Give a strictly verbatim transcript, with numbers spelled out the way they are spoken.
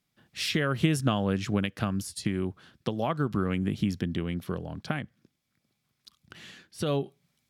share his knowledge when it comes to the lager brewing that he's been doing for a long time. So